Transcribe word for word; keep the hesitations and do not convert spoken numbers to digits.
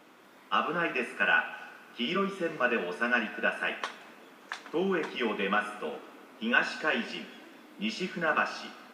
危ないですから黄色い線までお下がりください。当駅を出ますと東海神、西船橋、